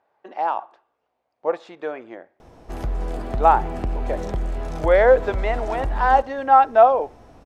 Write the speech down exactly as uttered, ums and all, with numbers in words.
out. What is she doing here? Lying. Okay. Where the men went, I do not know.